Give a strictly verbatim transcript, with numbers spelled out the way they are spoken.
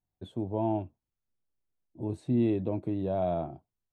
Souvent aussi, donc il y a